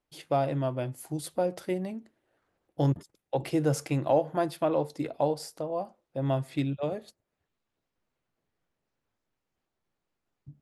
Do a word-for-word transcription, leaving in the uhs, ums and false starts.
Ich war immer beim Fußballtraining und okay, das ging auch manchmal auf die Ausdauer, wenn man viel läuft.